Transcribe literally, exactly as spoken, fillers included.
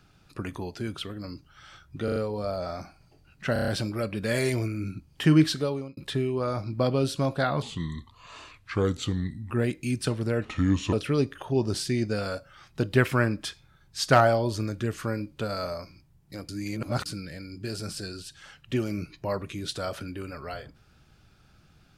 pretty cool too, because we're gonna go uh, try some grub today. When two weeks ago we went to uh, Bubba's Smokehouse and tried some great eats over there too. So it's really cool to see the the different styles and the different uh, you know the and, and businesses doing barbecue stuff and doing it right.